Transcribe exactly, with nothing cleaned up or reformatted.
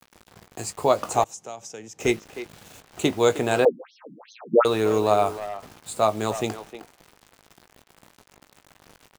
It's quite tough stuff, so just keep keep keep working at it. Really, it'll uh, start melting.